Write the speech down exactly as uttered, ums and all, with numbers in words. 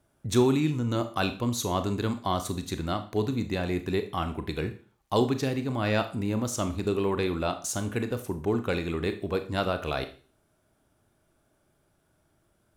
ജോലിയിൽ നിന്ന് അല്പം സ്വാതന്ത്ര്യം ആസ്വദിച്ചിരുന്ന പൊതുവിദ്യാലയത്തിലെ ആൺകുട്ടികൾ ഔപചാരികമായ നിയമസംഹിതകളോടെയുള്ള സംഘടിത ഫുട്ബോൾ കളികളുടെ ഉപജ്ഞാതാക്കളായി.